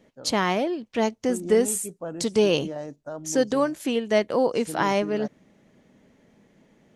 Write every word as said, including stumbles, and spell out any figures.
Child, practice this today. So don't feel that, oh, if I will